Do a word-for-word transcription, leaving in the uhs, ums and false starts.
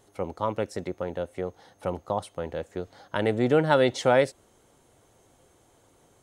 from complexity point of view, from cost point of view, and if we do not have any choice,